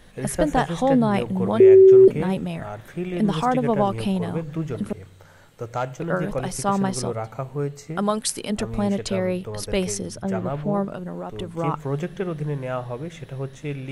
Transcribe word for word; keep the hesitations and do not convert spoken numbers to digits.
I spent that whole night in one nightmare, in the heart of a volcano. On Earth, I saw myself amongst the interplanetary spaces under the form of an eruptive rock.